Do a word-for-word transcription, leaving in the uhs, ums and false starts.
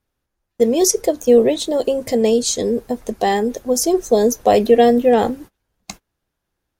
The music of the original incarnation of the band was influenced by Duran Duran.